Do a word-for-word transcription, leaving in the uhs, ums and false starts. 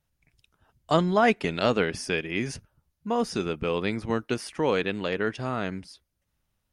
Unlike in other cities, most of the buildings weren't destroyed in later times.